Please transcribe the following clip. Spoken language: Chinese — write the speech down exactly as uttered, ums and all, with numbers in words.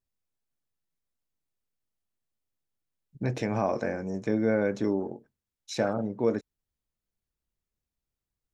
那挺好的呀，你这个就想让你过得